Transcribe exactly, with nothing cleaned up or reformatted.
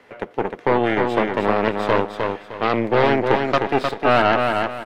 to put a pulley or something on it, so I'm going to cut this off